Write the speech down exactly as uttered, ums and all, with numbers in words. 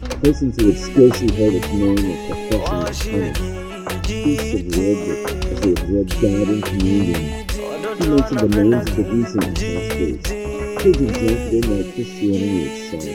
persons who would scarcely hold its name or profession as honest. Priests of Red, as they have read God in communion. He mentioned the names of the recent apostles. His example might Christianity itself.